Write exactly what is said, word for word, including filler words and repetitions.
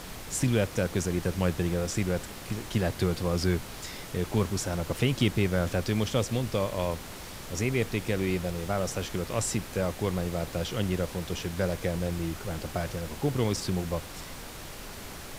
sziluettel közelített, majd pedig ez a sziluett ki lett töltve az ő korpuszának a fényképével. Tehát ő most azt mondta a, az évértékelőjében, hogy a választás előtt azt hitte, a kormányváltás annyira fontos, hogy bele kell menniük, vált a pártjának a kompromisszumokba,